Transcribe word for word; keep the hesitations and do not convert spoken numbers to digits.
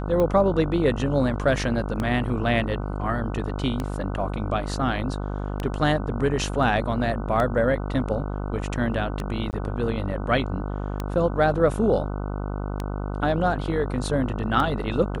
There will probably be a general impression that the man who landed, armed to the teeth and talking by signs, to plant the British flag on that barbaric temple, which turned out to be the pavilion at Brighton, felt rather a fool. I am not here concerned to deny that he looked a